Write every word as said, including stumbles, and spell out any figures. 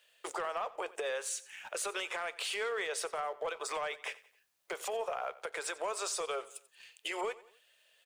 I've grown up with this, are suddenly kind of curious about what it was like before that, because it was a sort of, you would